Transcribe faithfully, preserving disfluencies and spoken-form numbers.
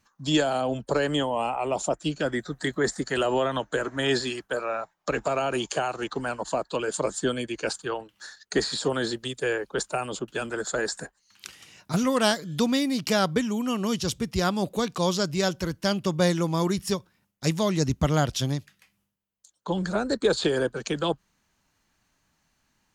dia un premio a, alla fatica di tutti questi che lavorano per mesi per preparare i carri, come hanno fatto le frazioni di Castion che si sono esibite quest'anno sul Pian delle Feste. Allora, domenica a Belluno noi ci aspettiamo qualcosa di altrettanto bello. Maurizio, hai voglia di parlarcene? Con grande piacere, perché dopo